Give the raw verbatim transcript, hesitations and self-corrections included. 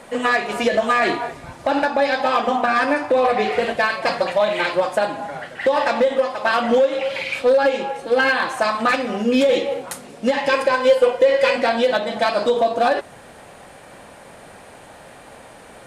ngay cái gì nó ngay con đâm bay ăn đòn không bán á tôi là bị tên ca cắt bằng thôi nặng ruột sân tôi tầm biên ruột bao muối lây la xà manh nghề nhẹ căn càng nghề thực tế căn càng nghề là bên ca là tôi có tới